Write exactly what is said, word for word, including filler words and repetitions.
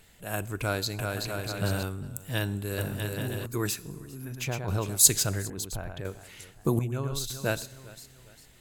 advertising, um, and, uh, and uh, there was, the chapel held six hundred, it was packed out. But we noticed that